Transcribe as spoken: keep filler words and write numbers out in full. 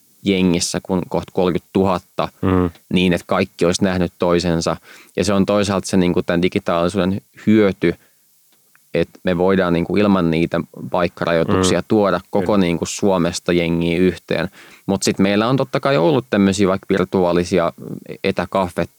jengissä kuin kohta kolmekymmentätuhatta, mm. niin että kaikki olisi nähnyt toisensa. Ja se on toisaalta se niin kuin tämän digitaalisuuden hyöty, että me voidaan niin kuin ilman niitä paikkarajoituksia mm. tuoda koko niin kuin Suomesta jengiä yhteen. Mutta sitten meillä on totta kai ollut tämmöisiä vaikka virtuaalisia etäkaffet